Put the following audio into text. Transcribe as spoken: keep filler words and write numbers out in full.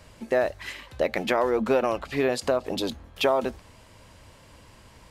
that that can draw real good on a computer and stuff, and just draw the